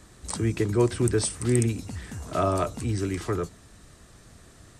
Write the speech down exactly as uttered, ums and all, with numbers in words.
So we can go through this really uh, easily for the